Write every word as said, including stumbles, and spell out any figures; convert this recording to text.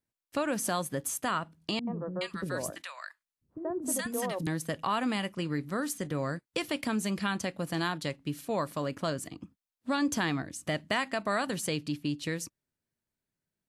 Photocells that stop and, and reverse, and reverse the door. The door. Sensitive, Sensitive doors that automatically reverse the door if it comes in contact with an object before fully closing. Run timers that back up our other safety features